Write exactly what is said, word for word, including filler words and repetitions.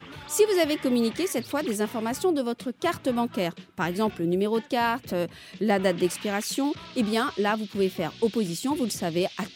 Si vous avez communiqué cette fois des informations de votre carte bancaire, par exemple le numéro de carte, la date d'expiration, eh bien là vous pouvez faire opposition, vous le savez, à